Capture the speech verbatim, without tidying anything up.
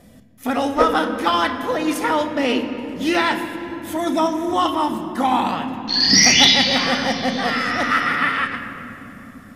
For the love of God, please help me! Yes! For the love of God!